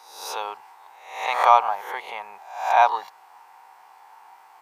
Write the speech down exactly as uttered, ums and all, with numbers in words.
So, thank God my freaking tablet